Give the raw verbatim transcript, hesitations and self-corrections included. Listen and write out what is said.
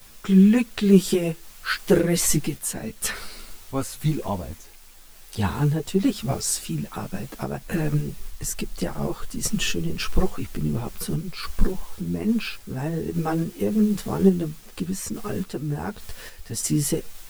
glückliche, stressige Zeit. War es viel Arbeit? Ja, natürlich war es viel Arbeit, aber ähm, es gibt ja auch diesen schönen Spruch, ich bin überhaupt so ein Spruchmensch, weil man irgendwann in einem gewissen Alter merkt, dass diese